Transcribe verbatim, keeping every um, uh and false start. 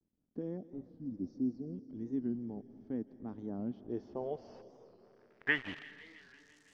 Perd au fil des saisons les événements, fêtes, mariages, naissances, veillées.